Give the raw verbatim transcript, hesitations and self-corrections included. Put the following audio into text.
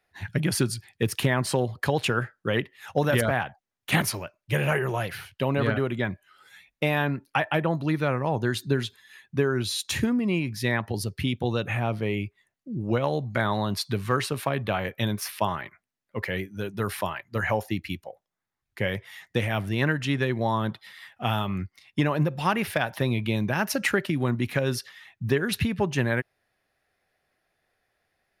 I guess it's it's cancel culture, right? Oh, that's yeah. bad. Cancel it. Get it out of your life. Don't ever yeah. do it again. And I, I don't believe that at all. There's there's there's too many examples of people that have a well-balanced, diversified diet, and it's fine. Okay, they're, they're fine. They're healthy people. Okay, they have the energy they want. Um, you know, and the body fat thing again, that's a tricky one because there's people genetically